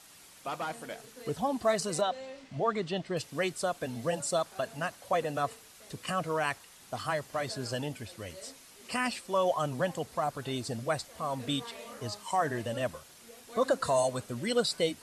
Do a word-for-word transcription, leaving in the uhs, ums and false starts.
Bye-bye for now. With home prices up, mortgage interest rates up, and rents up, but not quite enough to counteract the higher prices and interest rates, cash flow on rental properties in West Palm Beach is harder than ever. Book a call with the Real Estate